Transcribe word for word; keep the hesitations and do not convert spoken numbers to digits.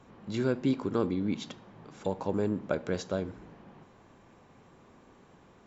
G Y P could not be reached for comment by press time